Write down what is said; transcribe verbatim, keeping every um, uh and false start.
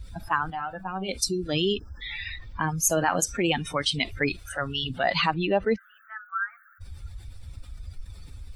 found out about it too late. Um, so that was pretty unfortunate for for me. But have you ever seen them live?